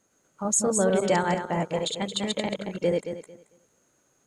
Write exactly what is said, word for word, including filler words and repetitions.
Also loaded down my baggage, entered and completed